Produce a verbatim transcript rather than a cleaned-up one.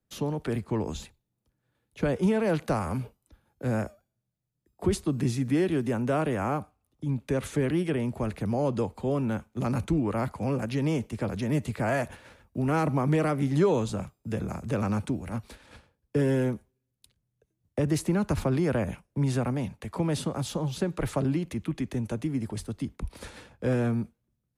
sono pericolosi. Cioè, in realtà, eh, questo desiderio di andare a interferire in qualche modo con la natura, con la genetica, la genetica è un'arma meravigliosa della, della natura, eh, è destinata a fallire miseramente, come so, sono sempre falliti tutti i tentativi di questo tipo. Eh,